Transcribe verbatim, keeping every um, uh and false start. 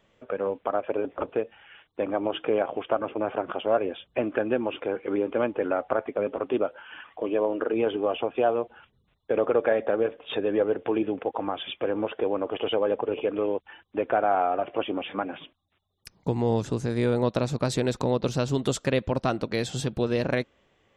pero para hacer deporte tengamos que ajustarnos a unas franjas horarias. Entendemos que, evidentemente, la práctica deportiva conlleva un riesgo asociado, pero creo que tal vez se debía haber pulido un poco más. Esperemos que bueno que esto se vaya corrigiendo de cara a las próximas semanas. Como sucedió en otras ocasiones con otros asuntos, ¿cree, por tanto, que eso se puede re